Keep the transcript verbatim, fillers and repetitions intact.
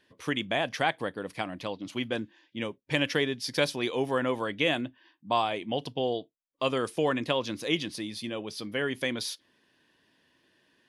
pretty bad track record of counterintelligence. We've been, you know, penetrated successfully over and over again by multiple other foreign intelligence agencies, you know, with some very famous